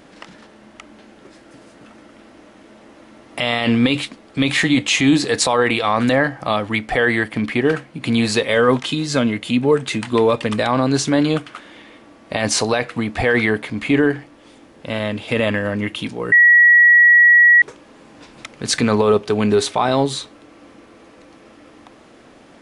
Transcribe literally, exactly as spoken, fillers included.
and make make sure you choose it's already on there. Uh, repair your computer. You can use the arrow keys on your keyboard to go up and down on this menu, and select repair your computer and hit enter on your keyboard. It's going to load up the Windows files.